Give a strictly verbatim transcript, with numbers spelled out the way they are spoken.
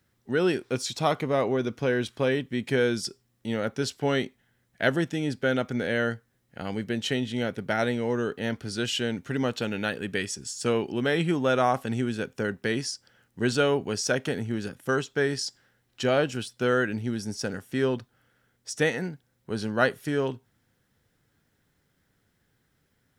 really, let's talk about where the players played, because, you know, at this point, everything has been up in the air. Um, we've been changing out the batting order and position pretty much on a nightly basis. So LeMahieu led off, and he was at third base. Rizzo was second, and he was at first base. Judge was third, and he was in center field. Stanton was in right field.